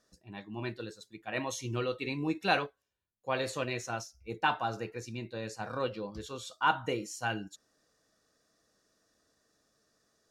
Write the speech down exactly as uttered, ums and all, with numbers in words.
En algún momento les explicaremos, si no lo tienen muy claro, cuáles son esas etapas de crecimiento y desarrollo, esos updates al